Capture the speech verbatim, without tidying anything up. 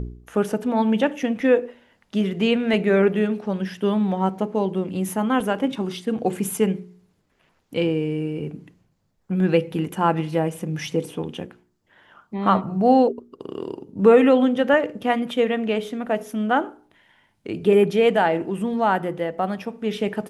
fırsatım olmayacak. Çünkü girdiğim ve gördüğüm, konuştuğum, muhatap olduğum insanlar zaten çalıştığım ofisin eee, müvekkili, tabiri caizse müşterisi olacak. Ha Hmm. bu e, böyle olunca da kendi çevremi geliştirmek açısından e, geleceğe dair uzun vadede bana çok bir şey